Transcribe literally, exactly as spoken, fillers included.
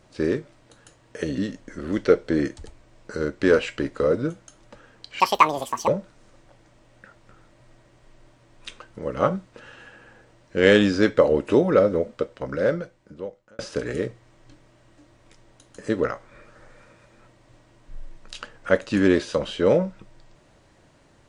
Et vous tapez euh, P H P code. Cherchez parmi les extensions. Voilà. Réalisé par auto, là, donc pas de problème. Donc installer. Et voilà. Activer l'extension.